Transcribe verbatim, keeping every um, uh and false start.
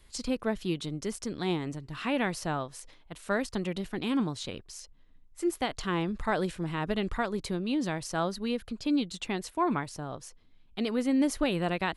to take refuge in distant lands and to hide ourselves, at first under different animal shapes. Since that time, partly from habit and partly to amuse ourselves, we have continued to transform ourselves. And it was in this way that I got